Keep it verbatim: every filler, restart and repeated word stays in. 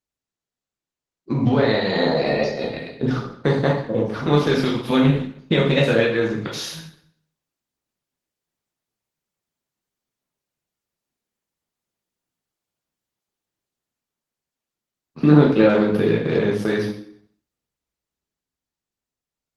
Bueno, ¿cómo se supone que voy a saber de eso? No, claramente, eso es.